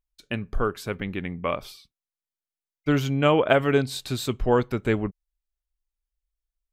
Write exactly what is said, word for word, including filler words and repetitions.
and perks have been getting buffs. There's no evidence to support that they would